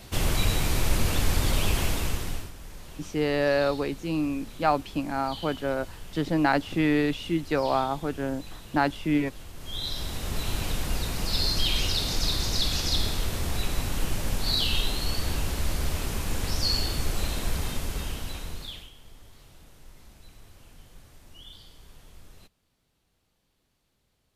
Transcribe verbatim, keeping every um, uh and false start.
一些违禁药品啊，或者只是拿去酗酒啊，或者拿去